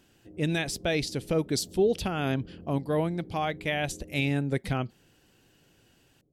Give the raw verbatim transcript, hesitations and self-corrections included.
in that space to focus full time on growing the podcast and the company.